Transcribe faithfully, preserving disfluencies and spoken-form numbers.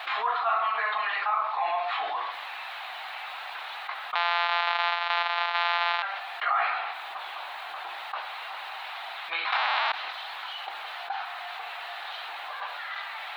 Fourth carbon पे तुमने लिखा कॉमा फोर, ट्राई मिथाइल।